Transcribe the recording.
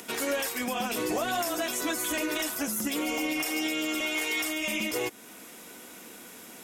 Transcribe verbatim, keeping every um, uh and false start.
for everyone. Whoa, that's missing is the sea.